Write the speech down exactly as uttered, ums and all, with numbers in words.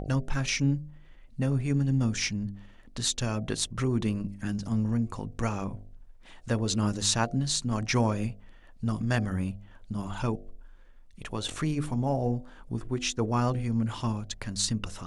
No passion, no human emotion disturbed its brooding and unwrinkled brow. There was neither sadness nor joy, nor memory nor hope. It was free from all with which the wild human heart can sympathize.